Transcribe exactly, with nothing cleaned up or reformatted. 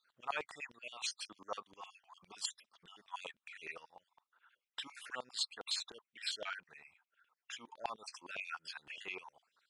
When I came last to Ludlow amidst a moonlight gale, two friends kept step beside me, two honest lads in hail.